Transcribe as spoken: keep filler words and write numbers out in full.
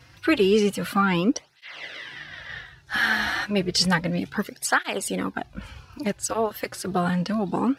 pretty easy to find. Maybe it's just not going to be a perfect size, you know, but it's all fixable and doable.